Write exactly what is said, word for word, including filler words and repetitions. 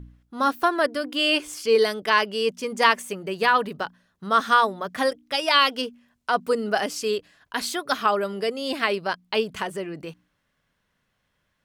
ꯃꯐꯝ ꯑꯗꯨꯒꯤ ꯁ꯭ꯔꯤꯂꯪꯀꯥꯒꯤ ꯆꯤꯟꯖꯥꯛꯁꯤꯡꯗ ꯌꯥꯎꯔꯤꯕ ꯃꯍꯥꯎ ꯃꯈꯜ ꯀꯌꯥꯒꯤ ꯑꯄꯨꯟꯕ ꯑꯁꯤ ꯑꯁꯨꯛ ꯍꯥꯎꯔꯝꯒꯅꯤ ꯍꯥꯏꯕ ꯑꯩ ꯊꯥꯖꯔꯨꯗꯦ꯫